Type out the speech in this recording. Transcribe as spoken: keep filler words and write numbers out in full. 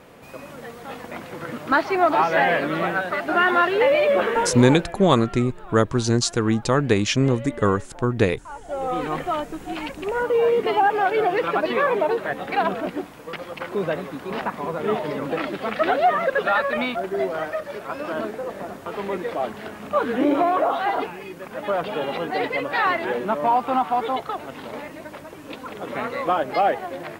This minute quantity represents the retardation of the Earth per day. Una foto, una foto. Vai, vai.